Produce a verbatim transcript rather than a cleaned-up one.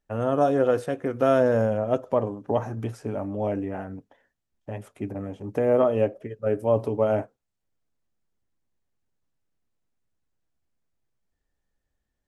انا رايي شاكر ده اكبر واحد بيغسل اموال يعني. شايف كده انا، انت ايه رايك في لايفاته بقى؟